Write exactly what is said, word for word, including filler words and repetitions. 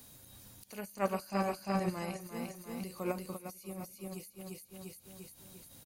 Tras trabajar de maestro, dejó la profesión y